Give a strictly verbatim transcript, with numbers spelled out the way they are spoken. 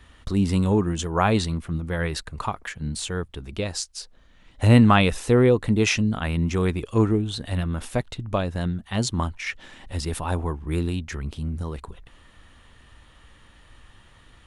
pleasing odors arising from the various concoctions served to the guests, and in my ethereal condition I enjoy the odors and am affected by them as much as if I were really drinking the liquid.